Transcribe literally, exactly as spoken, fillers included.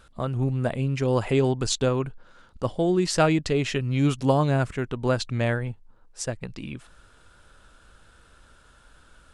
on whom the angel hail bestowed, the holy salutation used long after to blessed Mary, second Eve.